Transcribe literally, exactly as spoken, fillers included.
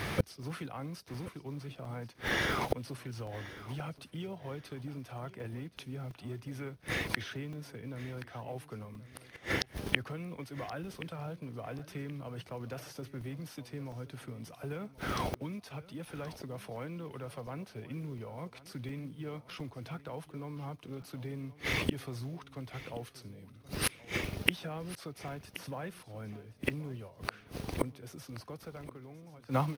So viel Angst, so viel Unsicherheit und so viel Sorge. Wie habt ihr heute diesen Tag erlebt? Wie habt ihr diese Geschehnisse in Amerika aufgenommen? Wir können uns über alles unterhalten, über alle Themen, aber ich glaube, das ist das bewegendste Thema heute für uns alle. Und habt ihr vielleicht sogar Freunde oder Verwandte in New York, zu denen ihr schon Kontakt aufgenommen habt oder zu denen ihr versucht, Kontakt aufzunehmen? Ich habe zurzeit zwei Freunde in New York und es ist uns Gott sei Dank gelungen, heute Nachmittag